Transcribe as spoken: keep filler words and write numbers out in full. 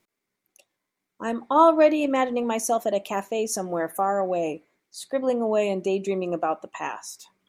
I'm already imagining myself at a cafe somewhere far away, scribbling away and daydreaming about the past.